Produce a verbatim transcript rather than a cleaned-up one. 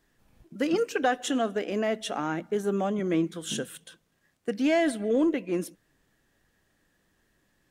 The introduction of the N H I is a monumental shift. The D A has warned against